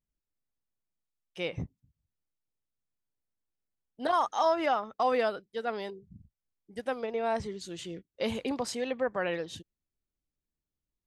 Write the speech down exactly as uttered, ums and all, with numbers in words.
¿Qué? No, obvio, obvio, yo también. Yo también iba a decir sushi. Es imposible preparar el sushi.